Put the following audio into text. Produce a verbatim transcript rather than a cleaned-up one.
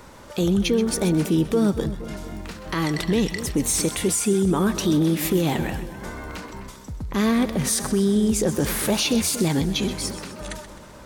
Angel's Envy Bourbon, and mix with Citrusy Martini Fiero. Add a squeeze of the freshest lemon juice.